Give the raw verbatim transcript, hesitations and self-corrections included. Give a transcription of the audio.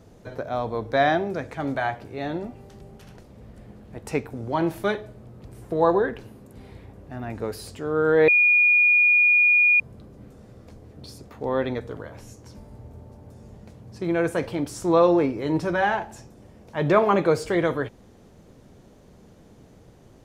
At the elbow bend, I come back in. I take one foot forward and I go straight, supporting at the wrist. So you notice I came slowly into that. I don't want to go straight over.